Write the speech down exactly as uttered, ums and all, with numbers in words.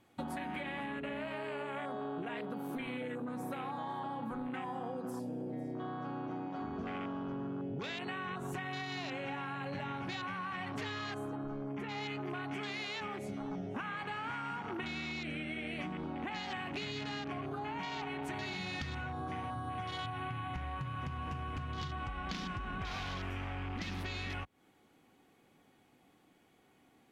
Together, like the feelings of a note. When I say I love you, I just take my dreams out of me and I give them away to you. If you